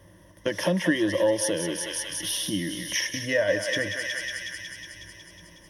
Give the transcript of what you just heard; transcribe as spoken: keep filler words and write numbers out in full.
The country is also huge. Yeah, it's gigantic.